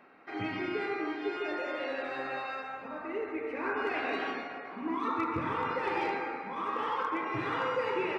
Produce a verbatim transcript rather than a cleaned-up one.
माँ भिक्षा चाहिए, माता भिक्षा चाहिए।